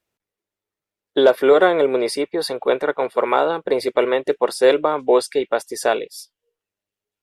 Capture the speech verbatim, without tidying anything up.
La flora en el municipio se encuentra conformada principalmente por selva, bosque y pastizales.